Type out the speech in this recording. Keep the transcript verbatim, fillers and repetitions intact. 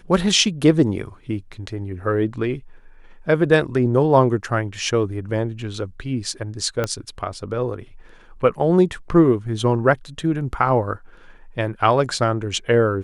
What has she given you?" he continued hurriedly, evidently no longer trying to show the advantages of peace and discuss its possibility, but only to prove his own rectitude and power and Alexander's error